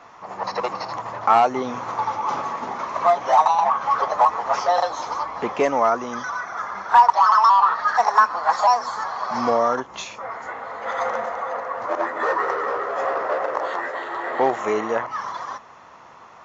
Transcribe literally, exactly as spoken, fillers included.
Alien. Oi galera, tudo bom com vocês? Pequeno Alien. Oi galera, tudo bom com vocês? Morte. Ovelha.